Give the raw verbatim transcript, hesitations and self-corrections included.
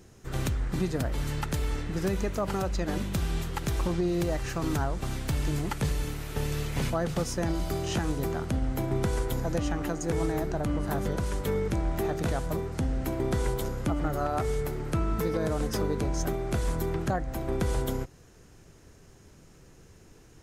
বিজয় বিজয়কে তো আপনারা চেনেন, খুবই অ্যাকশন নায়ক তিনি। ওয়াইফ হোসেন সঙ্গীতা, তাদের সংসার জীবনে তারা খুব হ্যাপি হ্যাপি কাপল। আপনারা বিজয়ের অনেক ছবি দেখছেন। কাট